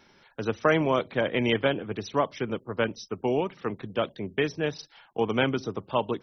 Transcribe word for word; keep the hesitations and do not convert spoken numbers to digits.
As a framework, uh, in the event of a disruption that prevents the board from conducting business or the members of the public